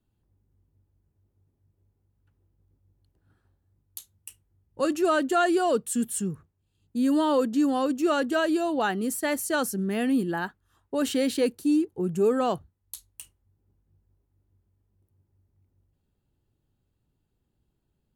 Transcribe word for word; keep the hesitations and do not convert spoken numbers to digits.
Ojú ọjọ́ yóò tutù. Ìwọ̀n òdiwọ̀n ojú ọjọ́ yóò wà ní Celsius mẹ́rìnlá. Ó ṣeéṣe kí òjò rọ̀.